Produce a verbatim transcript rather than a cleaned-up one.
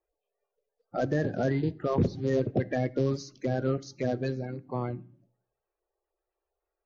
Other early crops were potatoes, carrots, cabbage, and corn.